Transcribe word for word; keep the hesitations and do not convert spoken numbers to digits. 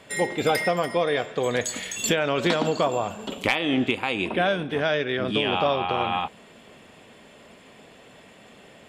Pukki saisi tämän korjattua, niin sehän olisi ihan mukavaa. Käyntihäiriö. Käyntihäiriö on tullut autoon.